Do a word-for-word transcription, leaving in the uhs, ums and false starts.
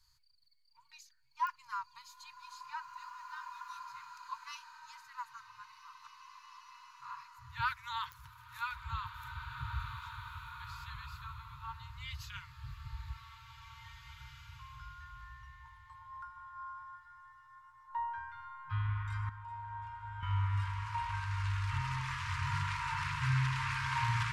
Mówisz jak na? Bez ciebie świat byłby dla mnie niczym, okej? Okay? Jeszcze raz na to nagrywam. Jak na? Jak na? Bez ciebie świat byłby dla mnie niczym.